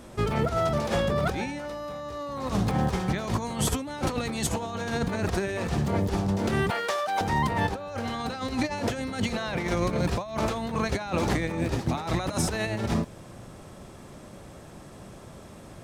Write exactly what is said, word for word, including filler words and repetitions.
Io che ho consumato le mie scuole per te, torno da un viaggio immaginario e porto un regalo che parla da sé.